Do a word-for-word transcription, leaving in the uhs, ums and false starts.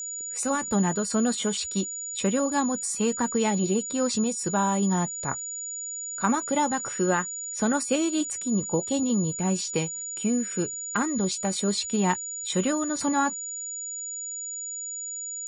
父祖跡などその書式、書料が持つ性格や履歴を示す場合があった。鎌倉幕府は、その成立期に御家人に対して、給付、安堵した書式や書料のその